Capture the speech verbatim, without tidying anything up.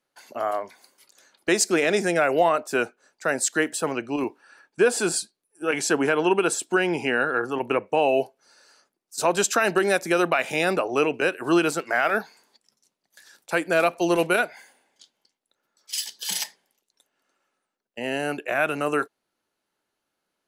um, basically anything I want to try and scrape some of the glue. This is, like I said, we had a little bit of spring here, or a little bit of bow. So I'll just try and bring that together by hand a little bit. It really doesn't matter. Tighten that up a little bit. And add another